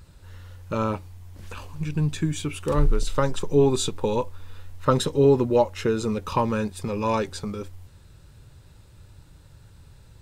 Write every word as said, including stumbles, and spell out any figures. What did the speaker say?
Uh, one hundred and two subscribers. Thanks for all the support. Thanks for all the watchers and the comments and the likes and the